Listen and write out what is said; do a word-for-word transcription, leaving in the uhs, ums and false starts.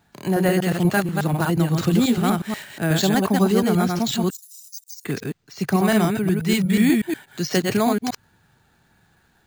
Nadège Lafontaine, vous en parlez dans votre livre. Hein. Euh, J'aimerais qu'on revienne un instant sur votre... que c'est quand même un peu le début de cette lente